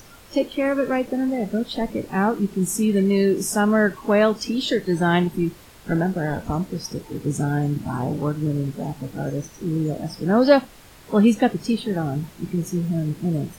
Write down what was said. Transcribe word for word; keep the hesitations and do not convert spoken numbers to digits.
take care of it right then and there. Go check it out. You can see the new summer quail t-shirt design. If you remember, our bumper sticker designed by award-winning graphic artist Julio Espinoza. Well, he's got the t-shirt on. You can see him in it.